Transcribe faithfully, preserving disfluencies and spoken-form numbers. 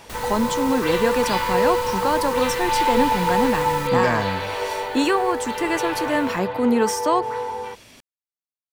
건축물 외벽에 접하여 부가적으로 설치되는 공간을 말합니다. 네. 이 경우 주택에 설치된 발코니로서